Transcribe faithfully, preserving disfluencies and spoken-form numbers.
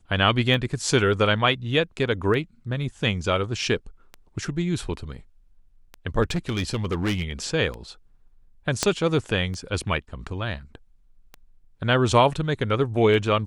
I now began to consider that I might yet get a great many things out of the ship which would be useful to me, and particularly some of the rigging and sails, and such other things as might come to land. And I resolved to make another voyage on